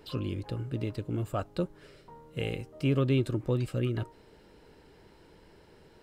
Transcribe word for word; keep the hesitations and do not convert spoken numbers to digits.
sul lievito. Vedete come ho fatto? E tiro dentro un po' di farina